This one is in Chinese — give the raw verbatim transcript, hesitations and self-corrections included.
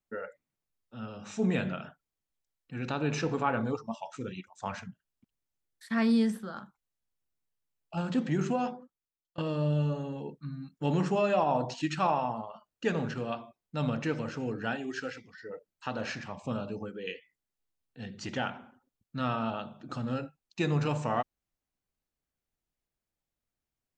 是呃负面的，就是它对社会发展没有什么好处的一种方式呢？啥意思？呃，就比如说，呃，嗯，我们说要提倡电动车，那么这个时候燃油车是不是它的市场份额就会被呃挤占？那可能电动车反而